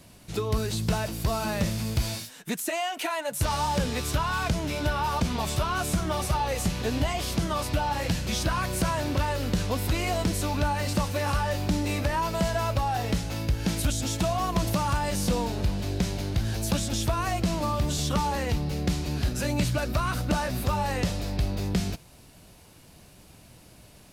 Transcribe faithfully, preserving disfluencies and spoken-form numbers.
durch, bleib frei. Wir zählen keine Zahlen, wir tragen die Narben auf Straßen aus Eis, in Nächten aus Blei. Die Schlagzeilen brennen und frieren zugleich, doch wir halten die Wärme dabei. Zwischen Sturm und Verheißung, zwischen Schweigen und Schrei, sing ich bleib wach, bleib frei.